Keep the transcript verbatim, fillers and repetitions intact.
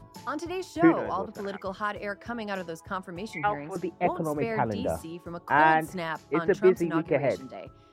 On today's show, all the political hot air coming out of those confirmation hearings won't spare D C from a cold snap on Trump's inauguration day.